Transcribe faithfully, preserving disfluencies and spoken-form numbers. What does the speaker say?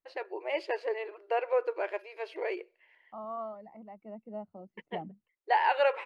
خشب قماش عشان الضربة تبقى خفيفة شوية. اه لا لا كده كده خلاص اتلم. لا اغرب